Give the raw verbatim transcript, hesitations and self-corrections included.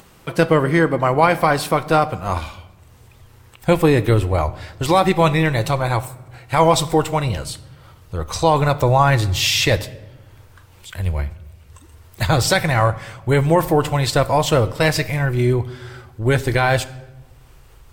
Fucked up over here, but my Wi-Fi is fucked up, and oh, hopefully it goes well. There's a lot of people on the internet talking about how how awesome four twenty is. They're clogging up the lines and shit. Anyway, now second hour, we have more four twenty stuff. Also have a classic interview with the guys